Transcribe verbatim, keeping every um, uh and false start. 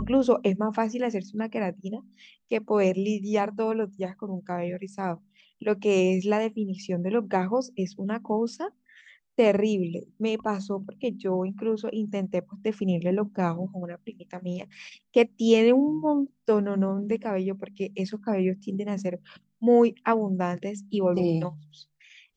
Incluso es más fácil hacerse una queratina que poder lidiar todos los días con un cabello rizado. Lo que es la definición de los gajos es una cosa terrible. Me pasó porque yo incluso intenté pues definirle los gajos a una primita mía que tiene un montononón de cabello porque esos cabellos tienden a ser muy abundantes y Sí. voluminosos.